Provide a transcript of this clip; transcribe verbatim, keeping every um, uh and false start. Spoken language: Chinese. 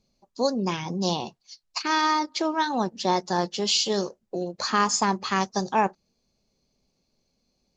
不难呢，它就让我觉得就是五趴、三趴跟二